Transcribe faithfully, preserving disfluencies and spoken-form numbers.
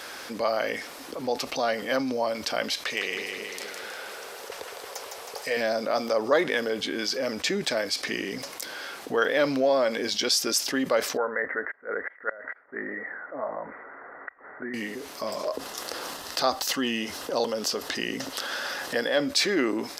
by multiplying M one times P. And on the right image is M two times P, where M one is just this three by four matrix that extracts the, um, the uh, top three elements of P. And M two